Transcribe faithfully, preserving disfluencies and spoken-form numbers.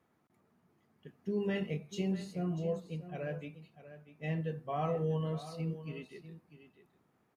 The two men exchange some words in Arabic, and the bar owner seems irritated.